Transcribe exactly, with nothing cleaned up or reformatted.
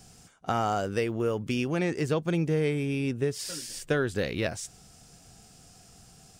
Uh, they will be, when it is opening day this Thursday, Thursday yes.